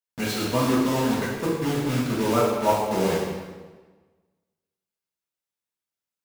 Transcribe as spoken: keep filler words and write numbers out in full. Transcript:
Missus Bundercombe had put movement to the left blocked away.